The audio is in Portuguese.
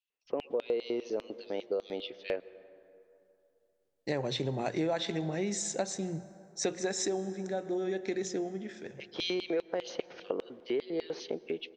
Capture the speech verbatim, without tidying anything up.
Fanboys, eu não também do Homem de Ferro. É, eu acho ele mais. Eu acho ele mais assim. Se eu quisesse ser um Vingador, eu ia querer ser o Homem de Ferro. É que meu pai sempre falou dele e eu sempre, tipo,